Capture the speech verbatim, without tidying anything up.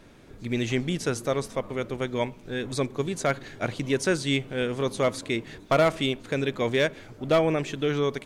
Gminy Ziębice, Starostwa Powiatowego w Ząbkowicach, Archidiecezji wrocławskiej, parafii w Henrykowie udało nam się dojść do takiego